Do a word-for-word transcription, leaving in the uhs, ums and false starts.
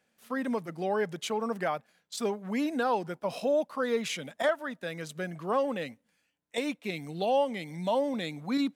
freedom of the glory of the children of God. So we know that the whole creation, everything has been groaning, aching, longing, moaning, weeping